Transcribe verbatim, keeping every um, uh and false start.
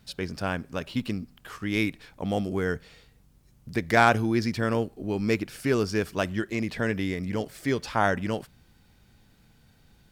space and time. Like he can create a moment where the God who is eternal will make it feel as if like you're in eternity and you don't feel tired. You don't